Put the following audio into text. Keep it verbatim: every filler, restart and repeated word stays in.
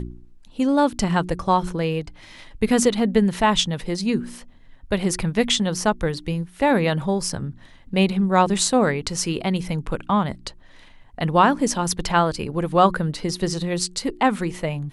He loved to have the cloth laid, because it had been the fashion of his youth, but his conviction of suppers being very unwholesome made him rather sorry to see anything put on it. And while his hospitality would have welcomed his visitors to everything,